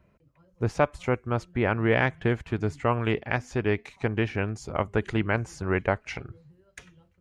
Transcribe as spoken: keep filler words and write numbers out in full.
The substrate must be unreactive to the strongly acidic conditions of the Clemmensen reduction.